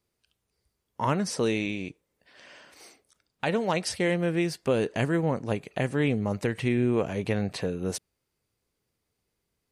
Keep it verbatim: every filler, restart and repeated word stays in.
honestly, I don't like scary movies, but everyone, like every month or two, I get into this